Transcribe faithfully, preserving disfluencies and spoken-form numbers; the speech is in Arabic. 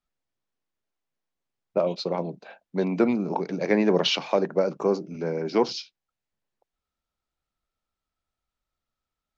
لا هو بصراحه ممتع. من ضمن الاغاني اللي برشحها لك بقى لجورج،